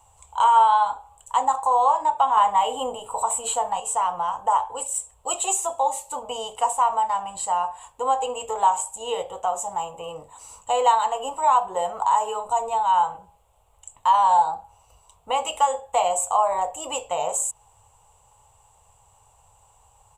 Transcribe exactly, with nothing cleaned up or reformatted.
uh, anak ko na panganay, hindi ko kasi siya naisama, that, which, which is supposed to be kasama namin siya, dumating dito last year, twenty nineteen. Kailangan, naging problem ay yung kanyang uh, uh, medical test or uh, T B test.